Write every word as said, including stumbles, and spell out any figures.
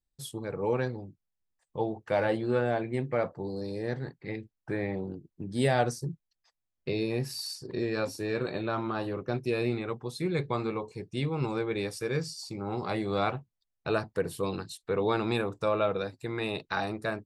sus errores o, o buscar ayuda de alguien para poder este, guiarse es eh, hacer la mayor cantidad de dinero posible, cuando el objetivo no debería ser ese, sino ayudar a las personas. Pero bueno, mira, Gustavo, la verdad es que me ha encan-